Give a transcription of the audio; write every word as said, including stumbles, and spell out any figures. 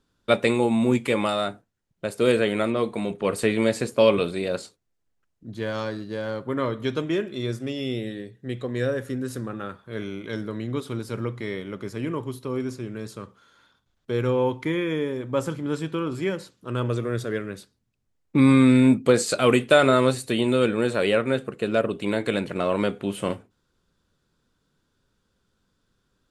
La tengo muy quemada. La estuve desayunando como por seis meses todos los días. Ya, ya, ya. Bueno, yo también, y es mi, mi comida de fin de semana. El, el domingo suele ser lo que, lo que desayuno. Justo hoy desayuné eso. Pero, ¿qué? ¿Vas al gimnasio todos los días? ¿O nada más de lunes a viernes? Mm, pues ahorita nada más estoy yendo de lunes a viernes porque es la rutina que el entrenador me puso.